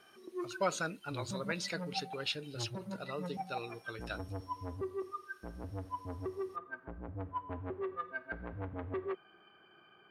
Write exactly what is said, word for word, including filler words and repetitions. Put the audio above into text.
Es basen en els elements que constitueixen l'escut heràldic de la localitat.